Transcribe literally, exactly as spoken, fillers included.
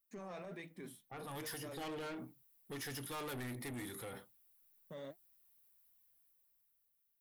Şu hala bekliyorsun. Zaten o çocuklarla o çocuklarla birlikte büyüdük ha. Ha.